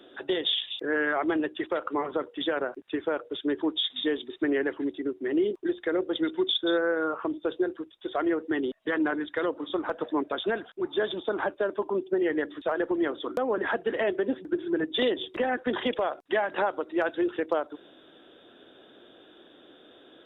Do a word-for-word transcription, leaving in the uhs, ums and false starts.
أحد عشر عملنا اتفاق مع وزاره التجاره، اتفاق باش ما يفوتش الدجاج ب ثمانية آلاف ومئتين وثمانين، والاسكالوب باش ما يفوتش خمسطاش ألف وتسعمائة وثمانين، لان الاسكالوب وصل حتى ثمنطاش ألف والدجاج وصل حتى فوق ثمانية آلاف وتسعة آلاف ومئة وصل. هو لحد الان بالنسبه للدجاج قاعد في انخفاض، قاعد هابط، قاعد في انخفاض.